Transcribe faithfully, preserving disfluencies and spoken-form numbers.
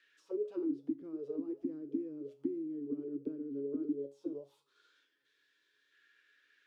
Sometimes because I like the idea of being a runner better than running itself.